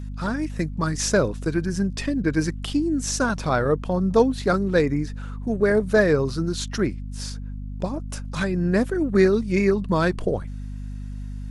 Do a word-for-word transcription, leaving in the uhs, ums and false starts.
I think myself that it is intended as a keen satire upon those young ladies who wear veils in the streets, but I never will yield my point.